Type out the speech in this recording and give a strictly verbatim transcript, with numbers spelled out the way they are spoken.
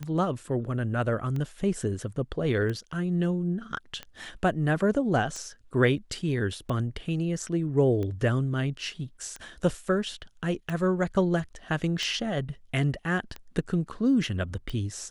love for one another on the faces of the players I know not, but nevertheless great tears spontaneously rolled down my cheeks, the first I ever recollect having shed, and at the conclusion of the piece